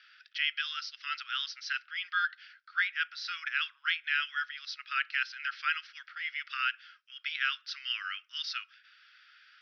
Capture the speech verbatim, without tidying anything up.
Jay Billis, LaFonso Ellis, and Seth Greenberg. Great episode out right now wherever you listen to podcasts, and their Final Four preview pod will be out tomorrow. Also,